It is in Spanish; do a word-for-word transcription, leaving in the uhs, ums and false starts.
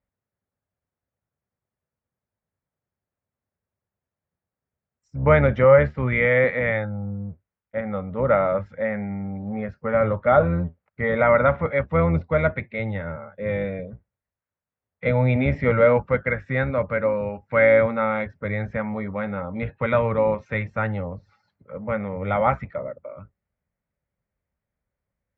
Bueno, yo estudié en, en Honduras, en mi escuela local, que la verdad fue, eh, fue una escuela pequeña. Eh, en un inicio, luego fue creciendo, pero fue una experiencia muy buena. Mi escuela duró seis años, eh, bueno, la básica, ¿verdad?